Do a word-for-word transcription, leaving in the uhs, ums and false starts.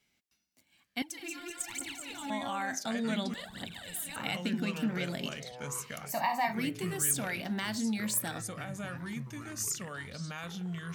And to be honest, I think we all are a little bit like this guy. I think we can relate. Like this guy. So as I read through this story, imagine yourself. So as I read through this story, imagine yourself.